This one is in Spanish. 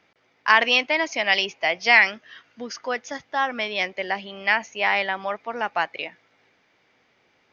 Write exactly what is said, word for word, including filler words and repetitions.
Ardiente nacionalista, Yang buscó exaltar mediante la gimnasia el amor por la patria.